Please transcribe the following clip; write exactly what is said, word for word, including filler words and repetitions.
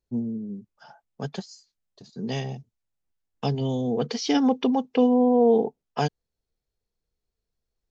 うん、私ですね。あの、私はもともと、あ